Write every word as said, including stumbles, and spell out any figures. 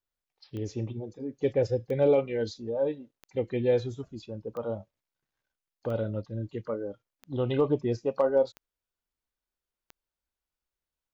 Sí, es simplemente que te acepten a la universidad y creo que ya eso es suficiente para, para no tener que pagar. Lo único que tienes que pagar